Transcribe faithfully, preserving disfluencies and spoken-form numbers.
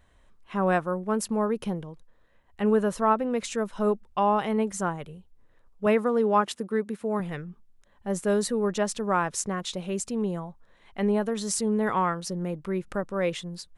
However, once more rekindled, and with a throbbing mixture of hope, awe, and anxiety, Waverley watched the group before him, as those who were just arrived snatched a hasty meal, and the others assumed their arms and made brief preparations